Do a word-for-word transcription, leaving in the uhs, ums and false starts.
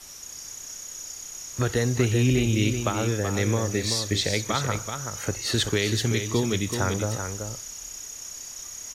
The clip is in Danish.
hvordan det hele egentlig ikke bare vil være nemmere, hvis, hvis jeg ikke var her. Fordi så skulle jeg ligesom ikke gå med de tanker.